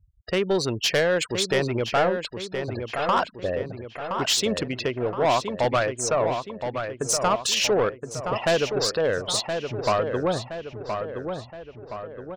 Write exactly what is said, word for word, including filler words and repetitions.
Tables and chairs were standing about, were standing about, cot bed, which seemed to be taking a walk all by itself, had stopped short at the head of the stairs, and barred the way.